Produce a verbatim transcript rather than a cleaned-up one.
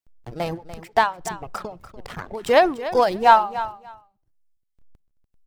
类，我不知道怎么克服它。我觉得如果要